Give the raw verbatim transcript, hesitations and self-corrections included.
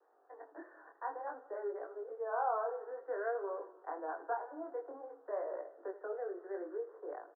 And then I'm saving it. I'm thinking, oh, this is terrible. And uh, but here the thing is, the the soil is really rich here.